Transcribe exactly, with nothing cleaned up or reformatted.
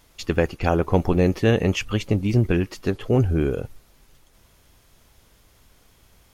Die rechte vertikale Komponente entspricht in diesem Bild der Tonhöhe.